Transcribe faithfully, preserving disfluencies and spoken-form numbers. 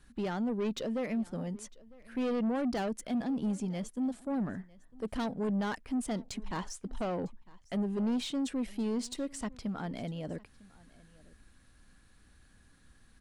beyond the reach of their influence, created more doubts and uneasiness than the former. The Count would not consent to pass the Po, and the Venetians refused to accept him on any other condition.